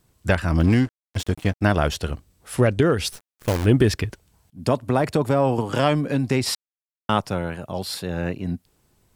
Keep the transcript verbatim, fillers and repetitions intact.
Daar gaan we nu een stukje naar luisteren. Fred Durst van Limp Bizkit. Dat blijkt ook wel ruim een decennium later als uh, in